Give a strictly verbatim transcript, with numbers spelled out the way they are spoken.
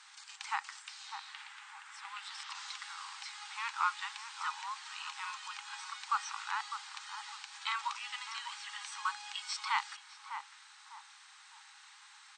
text. So we just need to go to parent object, double three, and we're going to press the plus on that. And what you're going to do is you're going to select each text.